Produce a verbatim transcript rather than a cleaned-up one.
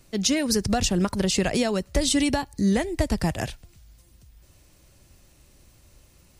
تجاوزت برشا المقدرة الشرائية والتجربة لن تتكرر.